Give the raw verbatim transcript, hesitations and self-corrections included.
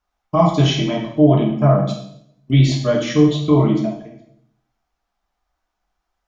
After she met Ford in Paris, Rees read short stories and painted.